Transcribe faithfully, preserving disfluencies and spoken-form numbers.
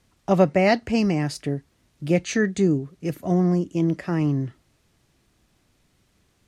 Of a bad paymaster, get your due, if only in kind.